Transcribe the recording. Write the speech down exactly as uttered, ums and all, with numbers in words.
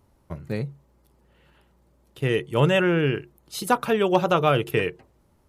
네. 이렇게 연애를 시작하려고 하다가 이렇게